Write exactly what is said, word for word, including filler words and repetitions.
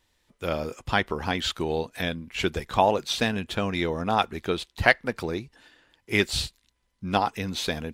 uh, Piper High School, and should they call it San Antonio or not? Because technically it's not in San Antonio.